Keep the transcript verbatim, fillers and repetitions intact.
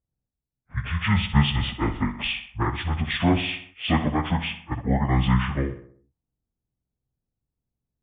He teaches business ethics, management of stress, psychometrics, and organizational